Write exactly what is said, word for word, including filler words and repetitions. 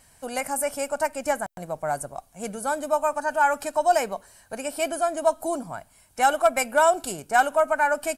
উল্লেখ আছে সেই কথা কেতিয়া জানিব পৰা যাব সেই দুজন যুৱকৰ কথাটো আৰক্ষীয়ে ক'ব লাগিব গতিকে সেই দুজন যুৱক কোন হয় তেওঁলোকৰ ব্যাকগ্ৰাউণ্ড কি তেওঁলোকৰ ওপৰত আৰক্ষীয়ে